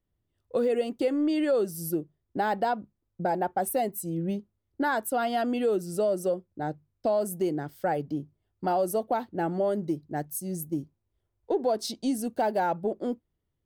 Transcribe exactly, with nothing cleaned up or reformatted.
Ohere nke mmiri ozuzo na-adaba na pasentị iri, na-atụ anya mmiri ozuzo ọzọ na Tọsde na Fraịde, ma ọzọkwa na Mọnde na Tusde. Ụbọchị izuụka ga-abụ